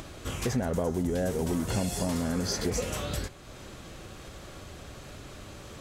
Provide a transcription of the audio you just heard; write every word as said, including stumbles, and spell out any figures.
it's not about where you at or where you come from, man. It's just